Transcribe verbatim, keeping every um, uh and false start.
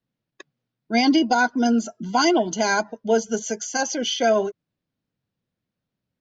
Randy Bachman's "Vinyl Tap" was the successor show.